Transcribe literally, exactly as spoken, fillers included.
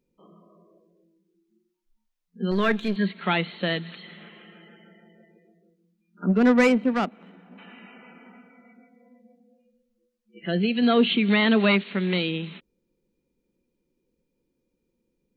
The Lord Jesus Christ said, I'm going to raise her up. Because even though she ran away from me,